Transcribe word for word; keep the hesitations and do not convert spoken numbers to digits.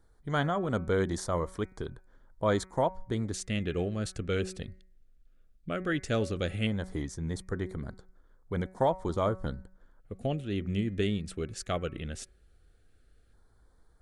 You may know when a bird is so afflicted by his crop being distended almost to bursting. Mowbray tells of a hen of his in this predicament. When the crop was opened, a quantity of new beans were discovered in a